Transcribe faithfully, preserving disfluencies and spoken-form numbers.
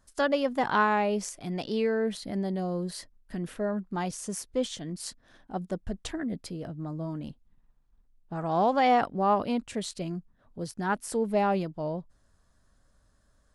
Study of the eyes and the ears and the nose confirmed my suspicions of the paternity of Maloney. But all that, while interesting, was not so valuable